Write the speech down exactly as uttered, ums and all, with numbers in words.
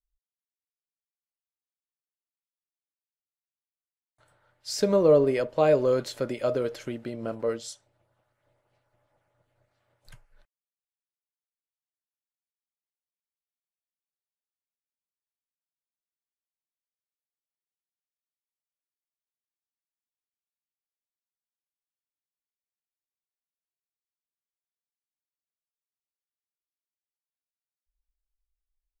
Similarly, apply loads for the other three beam members.